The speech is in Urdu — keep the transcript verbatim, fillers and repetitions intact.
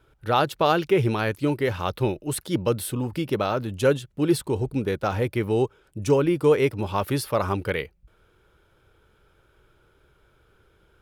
راجپال کے حمایتیوں کے ہاتھوں اس کی بدسلوکی کے بعد جج پولیس کو حکم دیتا ہے کہ وہ جولی کو ایک محافظ فراہم کرے۔